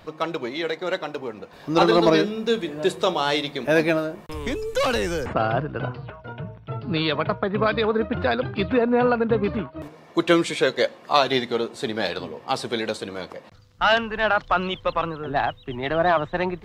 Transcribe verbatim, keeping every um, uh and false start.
കണ്ടുപോയി, ഈ ഇടയ്ക്ക് വരെ കണ്ടുപോയിട്ടുണ്ട്. എന്ത് വ്യത്യസ്തമായിരിക്കും? എന്താണ് ഇത്? നീ എവിടെ പരിപാടി അവതരിപ്പിച്ചാലും ഇത് തന്നെയാണല്ലോ നിന്റെ വിധി. കുറ്റവും ശിക്ഷയൊക്കെ ആ രീതിക്ക് ഒരു സിനിമയായിരുന്നുള്ളൂ, ആസിഫ് അലിയുടെ സിനിമയൊക്കെ. അതെന്തിനാടാ പന്നി ഇപ്പൊ പറഞ്ഞതല്ല, പിന്നീട് വരെ അവസരം കിട്ടി.